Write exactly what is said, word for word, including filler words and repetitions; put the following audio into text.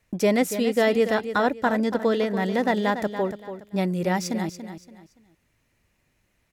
ജനസ്വീകാര്യത അവർ പറഞ്ഞതുപോലെ നല്ലതല്ലാത്തപ്പോൾ ഞാൻ നിരാശനായി.